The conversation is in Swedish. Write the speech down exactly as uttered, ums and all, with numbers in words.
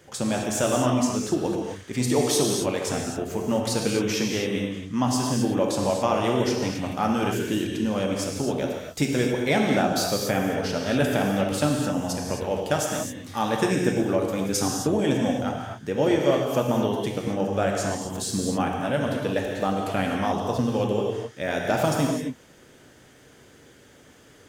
Också med att det sällan man missat ett tåg. Det finns ju också otaliga exempel på. Fortnox, Evolution Gaming, massor med bolag som var varje år så tänker man att ah, nu är det för dyrt, nu har jag missat tåget. Tittar vi på Enlabs för fem år sedan, eller femhundra procent om man ska prata avkastning. Anledningen till att inte bolaget var intressant då enligt många, det var ju för att man då tyckte att man var verksamma på för små marknader. Man tyckte Lettland, Ukraina och Malta som det var då. Eh, där fanns det inte